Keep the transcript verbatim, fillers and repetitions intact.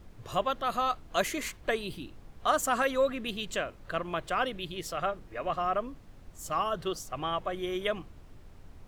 भवतः अशिष्टैः असहयोगिभिः च कर्मचारिभिः सह व्यवहारं साधु समापयेयम्।